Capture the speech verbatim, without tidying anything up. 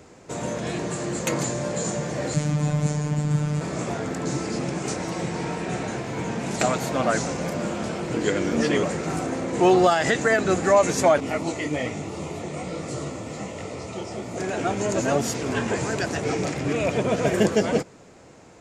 No, it's not open. We'll go in and anyway, see. We'll uh, head round to the driver's side and have a look in there. That number on the bell still in there. What about that number?